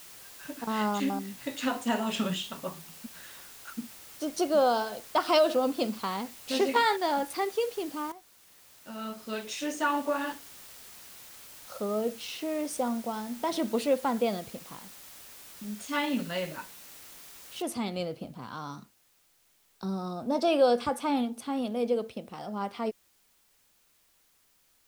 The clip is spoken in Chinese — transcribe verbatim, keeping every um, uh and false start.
啊，这样猜到什么时候？这这个那还有什么品牌？吃这这饭的餐厅品牌呃和吃相关，和吃相关，但是不是饭店的品牌，嗯，餐饮类吧。是餐饮类的品牌啊。嗯，那这个它餐饮餐饮类这个品牌的话，它